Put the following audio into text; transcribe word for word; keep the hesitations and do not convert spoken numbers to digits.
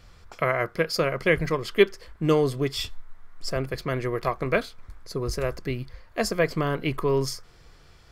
or our, play, sorry, our player controller script knows which sound effects manager we're talking about. So we'll set that to be S F X man equals